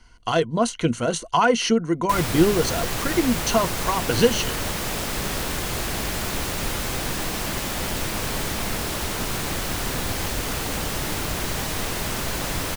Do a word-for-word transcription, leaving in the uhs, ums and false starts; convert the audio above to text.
I must confess I should regard Bill as a pretty tough proposition.